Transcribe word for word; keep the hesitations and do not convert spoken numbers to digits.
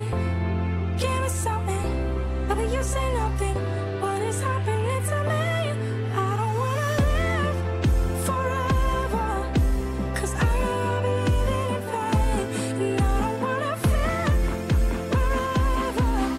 Give me something, but you say nothing. What is happening to me? I don't wanna live forever, 'cause I love living in pain. And I don't wanna feel wherever.